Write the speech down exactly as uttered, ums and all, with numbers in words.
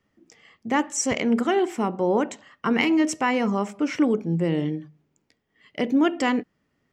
dat se een Grillverbot am Engelsbeierhof beschloten willen. Et mut dann